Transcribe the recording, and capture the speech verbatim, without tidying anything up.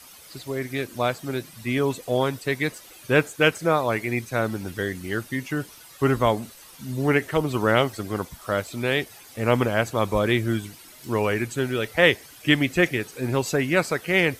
It's this way to get last minute deals on tickets. That's that's not like any time in the very near future. But if I, when it comes around, because I'm going to procrastinate, and I'm going to ask my buddy who's related to him, be like, hey, give me tickets. And he'll say, yes, I can.